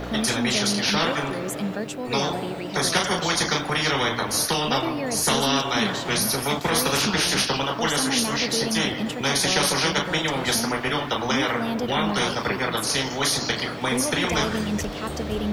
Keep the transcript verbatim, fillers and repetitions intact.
динамический шардинг. Ну, то есть как вы будете конкурировать там с Тоном, Соланой? То есть вы просто даже пишете, что монополия существующих сетей, но их сейчас уже как минимум, если мы берем там Layer один, то, например, там семь-восемь таких мейнстримных